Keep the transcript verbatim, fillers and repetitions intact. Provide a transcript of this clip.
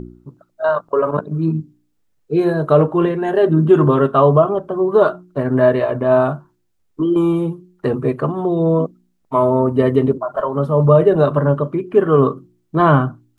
Udah pulang lagi. Iya, kalau kulinernya jujur baru tahu banget aku gak. Kayak dari ada mie, tempe kemul, mau jajan di Pasar Wonosobo aja nggak pernah kepikir dulu. Nah,